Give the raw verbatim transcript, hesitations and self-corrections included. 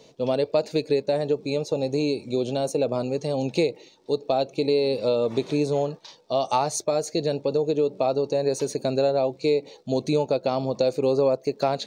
जो हमारे पथ विक्रेता हैं जो पीएम स्वनिधि योजना से लाभान्वित हैं उनके उत्पाद के लिए बिक्री जोन, आसपास के जनपदों के जो उत्पाद होते हैं जैसे सिकंदरा राव के मोतियों का काम होता है, फिरोज़ाबाद के कांच